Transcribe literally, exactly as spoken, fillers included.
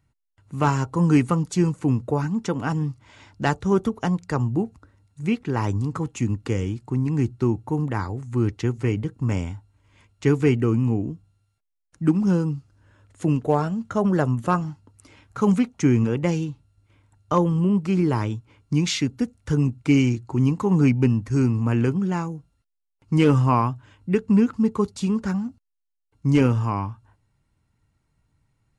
Và con người văn chương phùng quáng trong anh đã thôi thúc anh cầm bút viết lại những câu chuyện kể của những người tù Côn Đảo vừa trở về đất mẹ, trở về đội ngũ. Đúng hơn, Phùng Quáng không làm văn, không viết truyện ở đây. Ông muốn ghi lại những sự tích thần kỳ của những con người bình thường mà lớn lao. Nhờ họ, đất nước mới có chiến thắng. Nhờ họ,